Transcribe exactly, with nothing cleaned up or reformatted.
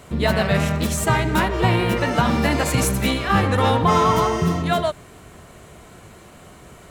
Ja, da möchte ich sein mein Leben lang, denn das ist wie ein Roman.